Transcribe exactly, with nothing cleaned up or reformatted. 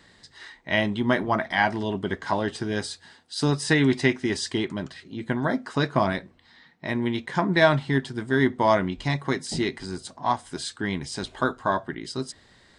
And you might want to add a little bit of color to this. So let's say we take the escapement. You can right click on it, and when you come down here to the very bottom, you can't quite see it because it's off the screen. It says part properties. Let's